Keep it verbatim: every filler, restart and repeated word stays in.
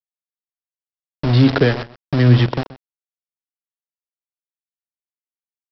Дикая мюзикл.